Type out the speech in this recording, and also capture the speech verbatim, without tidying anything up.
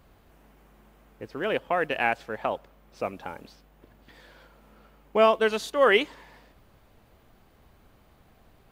It's really hard to ask for help sometimes. Well, there's a story